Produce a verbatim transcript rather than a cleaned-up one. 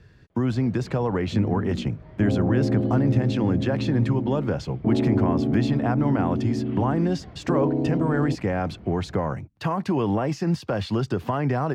bruising, discoloration, or itching. There's a risk of unintentional injection into a blood vessel, which can cause vision abnormalities, blindness, stroke, temporary scabs, or scarring. Talk to a licensed specialist to find out